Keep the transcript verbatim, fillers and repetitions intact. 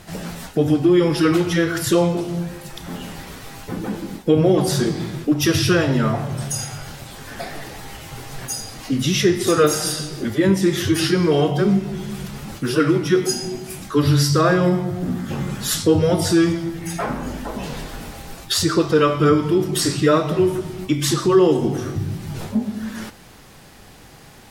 powodują, że ludzie chcą pomocy, ucieszenia. I dzisiaj coraz więcej słyszymy o tym, że ludzie korzystają z pomocy psychoterapeutów, psychiatrów i psychologów.